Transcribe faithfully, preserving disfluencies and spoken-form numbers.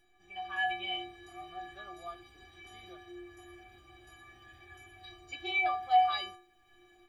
You're gonna hide again. I don't know, you better watch Chiquita. Chiquita don't play hide and seek.